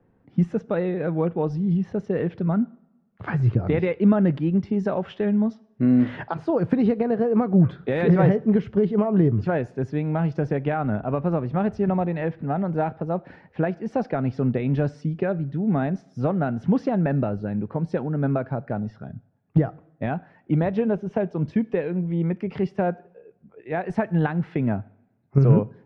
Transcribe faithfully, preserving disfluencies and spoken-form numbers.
hieß das bei World War Z, hieß das der elfte Mann? Weiß ich gar nicht. Der, der immer eine Gegenthese aufstellen muss? Hm. Ach so, finde ich ja generell immer gut. Ja, ja, ich weiß. Hält ein Gespräch immer am Leben. Ich weiß, deswegen mache ich das ja gerne. Aber pass auf, ich mache jetzt hier nochmal den elften Mann und sage, pass auf, vielleicht ist das gar nicht so ein Danger Seeker, wie du meinst, sondern es muss ja ein Member sein. Du kommst ja ohne Member Card gar nicht rein. Ja. Ja. Imagine, das ist halt so ein Typ, der irgendwie mitgekriegt hat, ja, ist halt ein Langfinger. Mhm. So.